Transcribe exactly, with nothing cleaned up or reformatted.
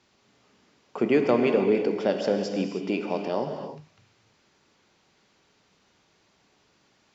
could you tell me the way to Klapsons the Boutique Hotel